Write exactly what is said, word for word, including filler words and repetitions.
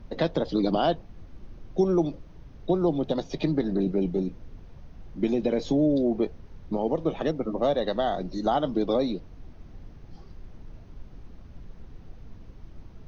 دكاتره في الجامعات كلهم كلهم متمسكين بال بال بال بال باللي درسوه ب... ما هو برضه الحاجات بتتغير يا جماعه، العالم بيتغير.